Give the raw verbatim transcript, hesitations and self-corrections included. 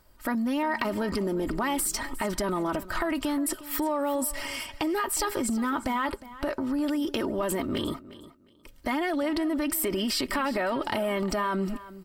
From there, I've lived in the Midwest, I've done a lot of cardigans, florals, and that stuff is not bad, but really it wasn't me. Then I lived in the big city, Chicago, and um,